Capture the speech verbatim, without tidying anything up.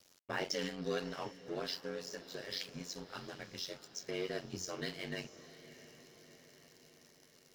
Weiterhin wurden auch Vorstöße zur Erschließung anderer Geschäftsfelder wie Sonnenenergie